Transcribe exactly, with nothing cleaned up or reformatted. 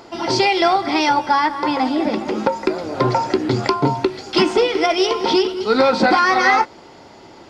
अच्छे लोग हैं औकात में नहीं रहते। किसी गरीब की बारात